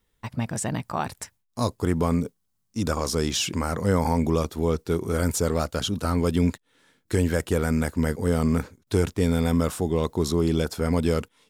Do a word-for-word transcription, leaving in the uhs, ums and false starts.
meg a zenekart. Akkoriban idehaza is már olyan hangulat volt, rendszerváltás után vagyunk, könyvek jelennek meg olyan történelemmel foglalkozó, illetve magyar